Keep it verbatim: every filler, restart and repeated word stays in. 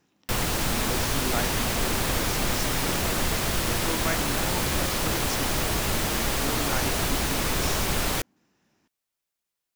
provide more